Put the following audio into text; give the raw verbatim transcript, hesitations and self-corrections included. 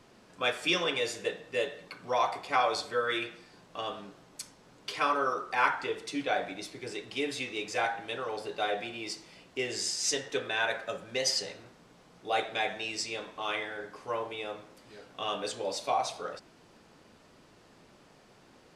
My feeling is that, that raw cacao is very um, counteractive to diabetes because it gives you the exact minerals that diabetes is symptomatic of missing, like magnesium, iron, chromium, yeah. um, as well as phosphorus.